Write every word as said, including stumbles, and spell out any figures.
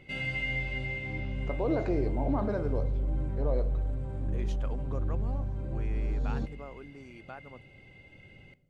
طب بقول لك ايه، ما اقوم اعملها دلوقتي، ايه رايك؟ قشطة، قوم جربها وابعت لي بقى، قول لي بعد ما